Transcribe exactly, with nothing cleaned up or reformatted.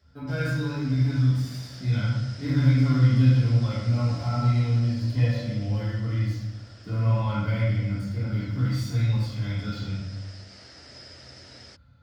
Personally, because it's, you know, everything's already digital, like no hardly anyone uses cash anymore. Everybody's doing online banking. It's going to be a pretty seamless transition.